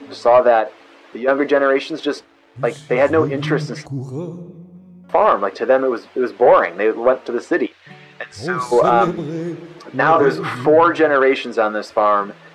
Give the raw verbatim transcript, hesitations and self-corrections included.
saw that the younger generations just, like, they had no interest in farm. Like, to them it was it was boring. They went to the city. And so um, now there's four generations on this farm,